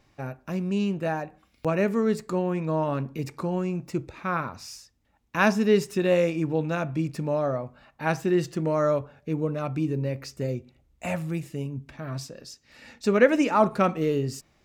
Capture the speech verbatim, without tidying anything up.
that. I mean that whatever is going on, it's going to pass. As it is today, it will not be tomorrow. As it is tomorrow, it will not be the next day. Everything passes. So whatever the outcome is,